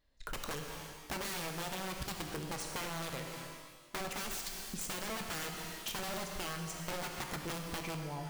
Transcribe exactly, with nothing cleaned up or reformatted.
Quickly, the lawyer read and repeated the whispered order. Undressed, he sat on the bed, showing his palms, and looked at the blank bedroom wall.